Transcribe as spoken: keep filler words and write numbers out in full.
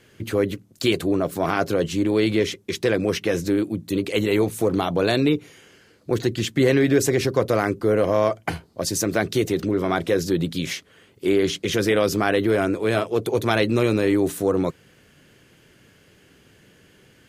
úgyhogy két hónap van hátra a Giroig, és, és tényleg most kezdő úgy tűnik egyre jobb formában lenni. Most egy kis pihenőidőszak, és a katalán kör, ha azt hiszem, talán két hét múlva már kezdődik is. És, és azért az már egy olyan, olyan ott, ott már egy nagyon-nagyon jó forma.